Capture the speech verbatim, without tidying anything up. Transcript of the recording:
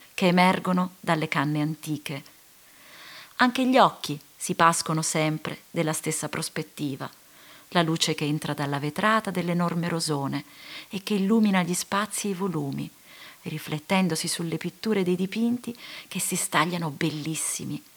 che emergono dalle canne antiche. Anche gli occhi si pascono sempre della stessa prospettiva, la luce che entra dalla vetrata dell'enorme rosone e che illumina gli spazi e i volumi, riflettendosi sulle pitture dei dipinti che si stagliano bellissimi